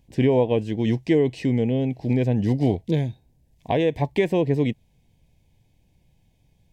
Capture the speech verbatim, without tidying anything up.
들여와가지고 육 개월 키우면은 국내산 유구. 네. 아예 밖에서 계속